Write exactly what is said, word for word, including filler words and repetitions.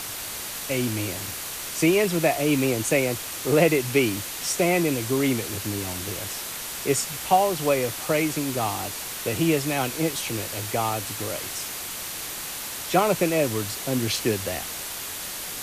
Amen. So he ends with that amen, saying, let it be. Stand in agreement with me on this. It's Paul's way of praising God that he is now an instrument of God's grace. Jonathan Edwards understood that.